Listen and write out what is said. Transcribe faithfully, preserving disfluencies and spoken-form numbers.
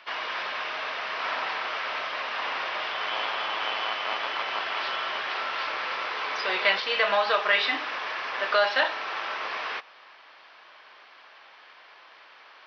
So you can see the mouse operation, the cursor.